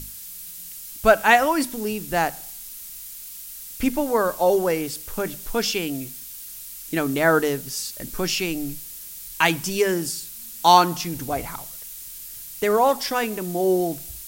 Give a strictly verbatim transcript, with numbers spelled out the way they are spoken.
But I always believed that people were always put, pushing, you know, narratives and pushing ideas onto Dwight Howard. They were all trying to mold